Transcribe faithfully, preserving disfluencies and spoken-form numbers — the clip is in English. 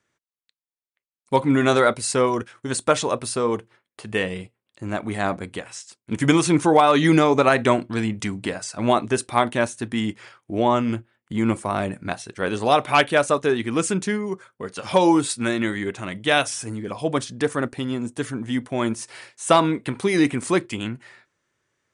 Welcome to another episode. We have a special episode today in that we have a guest. And if you've been listening for a while, you know that I don't really do guests. I want this podcast to be one unified message, right? There's a lot of podcasts out there that you can listen to where it's a host and they interview a ton of guests and you get a whole bunch of different opinions, different viewpoints, some completely conflicting.